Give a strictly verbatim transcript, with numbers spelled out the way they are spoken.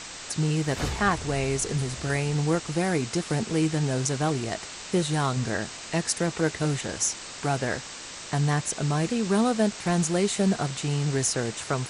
me that the pathways in his brain work very differently than those of Elliot, his younger, extra precocious, brother. And that's a mighty relevant translation of gene research from